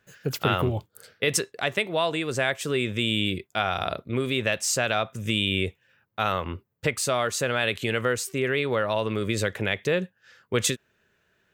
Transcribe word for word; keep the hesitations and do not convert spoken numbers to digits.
That's pretty um, cool. It's I think WALL-E was actually the uh, movie that set up the um, Pixar cinematic universe theory where all the movies are connected, which is